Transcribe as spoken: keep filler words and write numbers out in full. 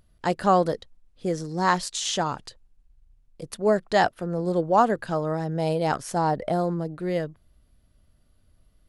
I called it his last shot. It's worked up from the little watercolor I made outside El Maghrib.